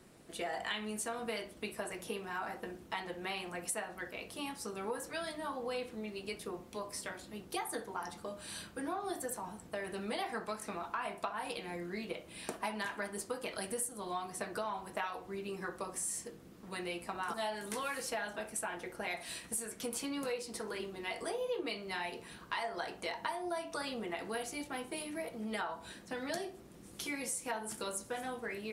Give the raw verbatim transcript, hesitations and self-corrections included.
yet. I mean, some of it because it came out at the end of May, and like I said, I was working at camp, so there was really no way for me to get to a bookstore, so I guess it's logical. But normally it's this author, the minute her books come out, I buy it and I read it. I have not read this book yet. Like, this is the longest I've gone without reading her books when they come out. That is Lord of Shadows by Cassandra Clare. This is a continuation to Lady Midnight. Lady Midnight, I liked it. I liked Lady Midnight. Would I say it's my favorite? No. So I'm really curious to see how this goes. It's been over a year.